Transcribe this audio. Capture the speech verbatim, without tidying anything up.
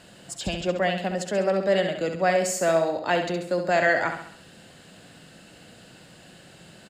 change your brain chemistry a little bit in a good way. So I do feel better.